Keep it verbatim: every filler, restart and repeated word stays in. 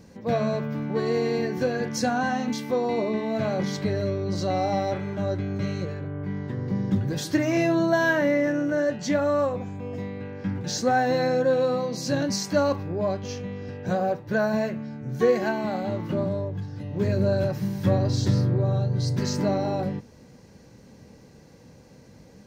Up with the times, for our skills are not near the streamline, the job, the slide rules and stopwatch. Our pride they have robbed. We're the first ones to start.